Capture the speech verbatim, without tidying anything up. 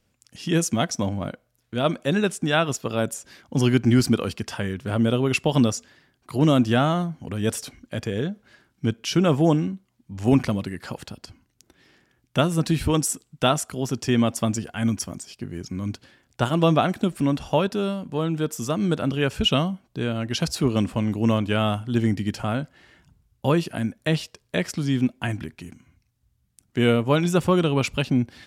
Hier ist Max nochmal. Wir haben Ende letzten Jahres bereits unsere Good News mit euch geteilt. Wir haben ja darüber gesprochen, dass Gruner und Jahr, oder jetzt R T L, mit Schöner Wohnen Wohnklamotte gekauft hat. Das ist natürlich für uns das große Thema zwanzig einundzwanzig gewesen. Und daran wollen wir anknüpfen. Und heute wollen wir zusammen mit Andrea Fischer, der Geschäftsführerin von Gruner und Jahr Living Digital, euch einen echt exklusiven Einblick geben. Wir wollen in dieser Folge darüber sprechen,